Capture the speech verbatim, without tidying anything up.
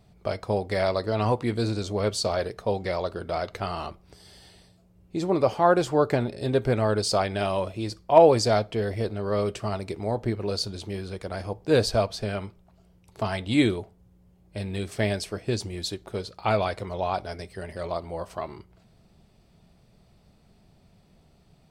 by Cole Gallagher, and I hope you visit his website at cole gallagher dot com. He's one of the hardest working independent artists I know. He's always out there hitting the road trying to get more people to listen to his music, and I hope this helps him find you and new fans for his music, because I like him a lot, and I think you're going to hear a lot more from him.